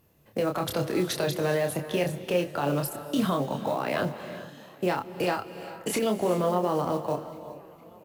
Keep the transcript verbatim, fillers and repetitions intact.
kaksituhattayksitoista välillä sä kiersit keikkailemassa ihan koko ajan. Ja, ja silloin kuulemma lavalla alkoi